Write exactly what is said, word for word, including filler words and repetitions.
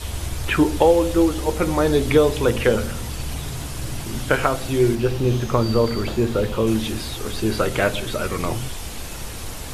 To all those open-minded girls like her, perhaps you just need to consult or see a psychologist or see a psychiatrist, I don't know.